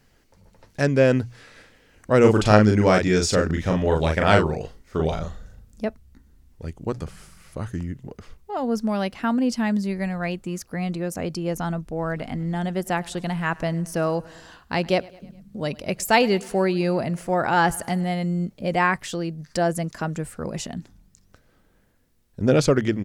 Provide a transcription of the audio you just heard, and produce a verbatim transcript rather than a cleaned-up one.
And then right over time, the new ideas started to become more of like an eye roll for a while. Yep. Like, what the fuck are you... Well, it was more like, how many times are you going to write these grandiose ideas on a board and none of it's actually going to happen? So I get like excited for you and for us, and then it actually doesn't come to fruition. And then I started getting